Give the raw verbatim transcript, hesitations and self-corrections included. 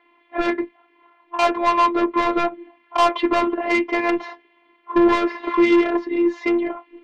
Eric had one older brother, Archibald A. Tennant, who was three years his senior.